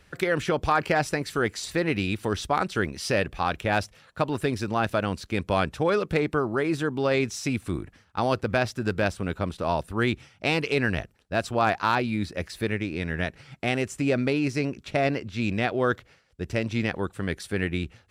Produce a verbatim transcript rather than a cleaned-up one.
Mark Arum Show podcast. Thanks for Xfinity for sponsoring said podcast. A couple of things in life I don't skimp on. Toilet paper, razor blades, seafood. I want the best of the best when it comes to all three. And internet. That's why I use Xfinity Internet. And it's the amazing ten G network. The ten G network from Xfinity.